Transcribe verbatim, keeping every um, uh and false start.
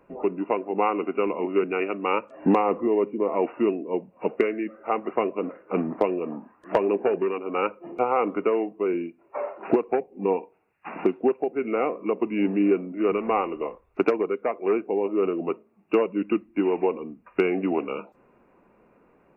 คนอยู่ฝั่งพม่าแล้วก็จะเอาเรือใหญ่หันมามาเพื่อว่าที่มาเอาเครื่องเอาเอาแป้งนี้ข้ามไปฝั่งอันอันฝั่งอันฝั่งน้ำโขงเบอร์นั้นนะทหารก็จะไปกวดพบเนาะไปกวดพบเห็นแล้วแล้วพอดีมีเรือนั้นมาแล้วก็พระเจ้าก็ได้กักเลยเพราะว่าเรือเนี่ยก็มาจอดอยู่จุดที่ว่าบ่อนอันแป้งอยู่นะ